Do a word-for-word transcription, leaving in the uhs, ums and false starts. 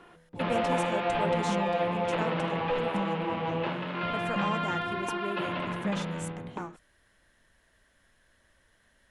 He bent his head toward his shoulder and Trout didn't pitifully grumble, but for all that he was radiant with freshness and health.